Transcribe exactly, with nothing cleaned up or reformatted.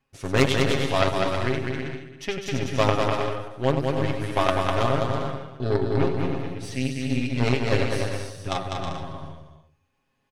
Information five one three, two two five, one three five nine or wilton c p a s dot com.